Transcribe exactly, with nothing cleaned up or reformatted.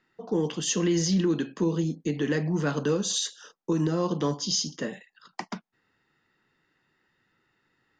Elle se rencontre sur les îlots de Pori et de Lagouvardos au nord d'Anticythère.